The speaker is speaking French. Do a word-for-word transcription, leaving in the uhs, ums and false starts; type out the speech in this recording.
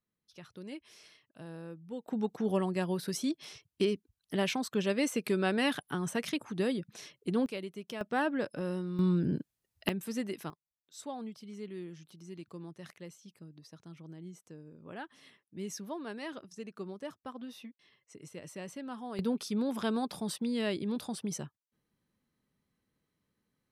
qui cartonnait, euh, beaucoup, beaucoup Roland Garros aussi. Et la chance que j'avais, c'est que ma mère a un sacré coup d'œil. Et donc, elle était capable... Euh, elle me faisait des... Enfin, soit on utilisait le, j'utilisais les commentaires classiques de certains journalistes, euh, voilà. Mais souvent, ma mère faisait les commentaires par-dessus. C'est, c'est, c'est assez marrant. Et donc, ils m'ont vraiment transmis, euh, ils m'ont transmis ça.